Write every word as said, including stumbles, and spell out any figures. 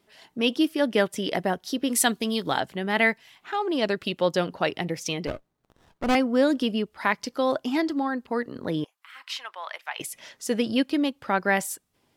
make you feel guilty about keeping something you love, no matter how many other people don't quite understand it. But I will give you practical and, more importantly, actionable advice so that you can make progress